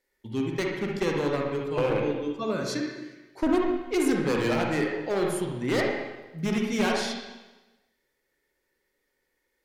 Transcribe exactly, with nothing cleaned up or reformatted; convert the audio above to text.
olduğu, bir tek Türkiye'de olan bir konser evet. olduğu falan için kulüp izin veriyor hadi olsun diye. bir iki yaş